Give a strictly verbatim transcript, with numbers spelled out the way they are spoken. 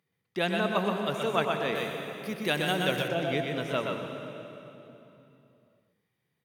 त्यांना पाहून असं वाटतंय की त्यांना लढता येत नसावं.